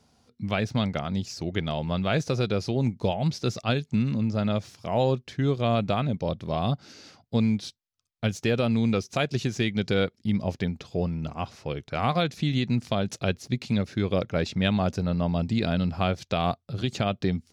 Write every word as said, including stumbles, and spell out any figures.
weiß man gar nicht so genau. Man weiß, dass er der Sohn Gorms des Alten und seiner Frau Thyra Danebod war und als der dann nun das Zeitliche segnete, ihm auf dem Thron nachfolgte. Harald fiel jedenfalls als Wikingerführer gleich mehrmals in der Normandie ein und half da Richard dem